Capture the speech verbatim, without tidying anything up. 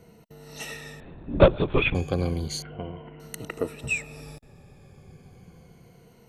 Bardzo proszę pana ministra o odpowiedź.